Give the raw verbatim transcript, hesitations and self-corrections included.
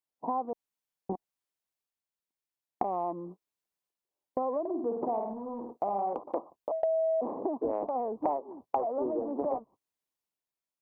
have a, um, well, let me just have you, uh, yeah, I, I let me just have